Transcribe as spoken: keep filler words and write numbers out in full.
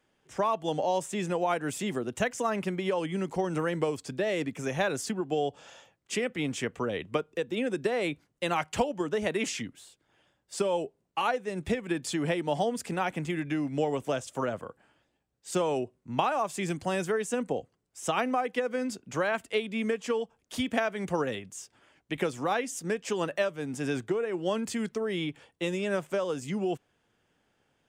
problem all season at wide receiver. The text line can be all unicorns and rainbows today because they had a Super Bowl championship parade. But at the end of the day, in October, they had issues. So I then pivoted to, hey, Mahomes cannot continue to do more with less forever. So my offseason plan is very simple. Sign Mike Evans, draft A D Mitchell, keep having parades. Because Rice, Mitchell, and Evans is as good a one two three in the N F L as you will